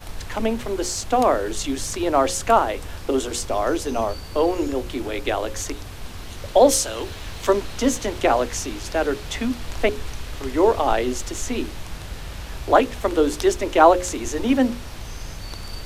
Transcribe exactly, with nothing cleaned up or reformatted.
coming from the stars you see in our sky. Those are stars in our own Milky Way galaxy. Also, from distant galaxies that are too faint for your eyes to see. Light from those distant galaxies, and even